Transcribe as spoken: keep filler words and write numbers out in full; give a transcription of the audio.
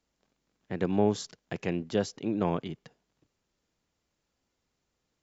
At the most I can just ignore it.